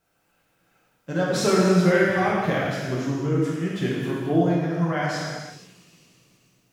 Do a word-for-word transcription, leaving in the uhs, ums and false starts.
An episode of this very podcast was removed from YouTube for bullying and harassment.